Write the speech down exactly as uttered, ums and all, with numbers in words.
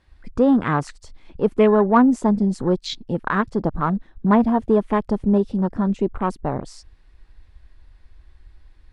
Ding asked if there were one sentence which, if acted upon, might have the effect of making a country prosperous.